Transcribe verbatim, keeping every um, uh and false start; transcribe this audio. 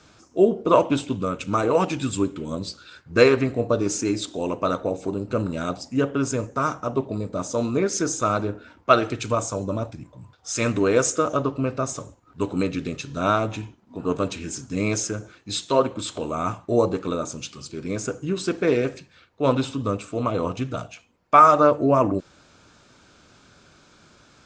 ou o próprio estudante maior de dezoito anos devem comparecer à escola para a qual foram encaminhados e apresentar a documentação necessária para a efetivação da matrícula, sendo esta a documentação: documento de identidade, comprovante de residência, histórico escolar ou a declaração de transferência e o C P F quando o estudante for maior de idade. Para o aluno